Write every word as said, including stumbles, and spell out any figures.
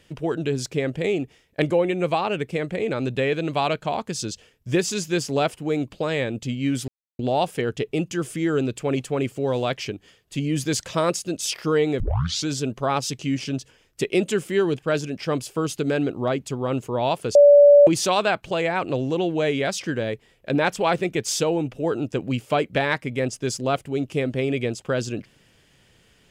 important to his campaign, and going to Nevada to campaign on the day of the Nevada caucuses. This is this left-wing plan to use lawfare to interfere in the twenty twenty-four election, to use this constant string of cases and prosecutions to interfere with President Trump's First Amendment right to run for office. We saw that play out in a little way yesterday, and that's why I think it's so important that we fight back against this left-wing campaign against President Trump.